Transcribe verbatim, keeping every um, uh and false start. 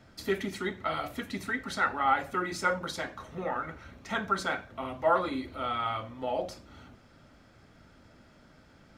fifty-three percent rye, thirty-seven percent corn, ten percent uh, barley uh, malt,